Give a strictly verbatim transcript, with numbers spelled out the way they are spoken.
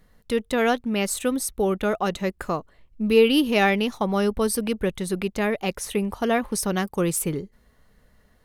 প্ৰত্যুত্তৰত মেচৰুম স্পোৰ্টৰ অধ্যক্ষ বেৰী হেয়াৰ্নে সময়োপযোগী প্ৰতিযোগিতাৰ এক শৃংখলাৰ সূচনা কৰিছিল।